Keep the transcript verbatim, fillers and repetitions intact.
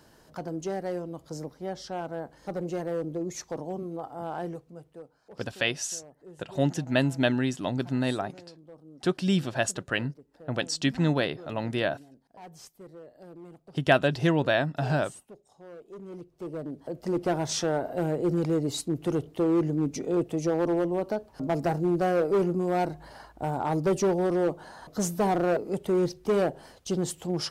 With a face that haunted men's memories longer than they liked, took leave of Hester Prynne and went stooping away along the earth. He gathered here or there a herb.